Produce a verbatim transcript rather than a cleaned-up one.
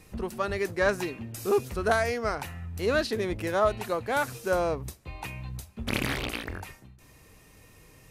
תרופה נגד גזים. אופס, תודה אמא. אמא שלי מכירה אותי כל כך טוב.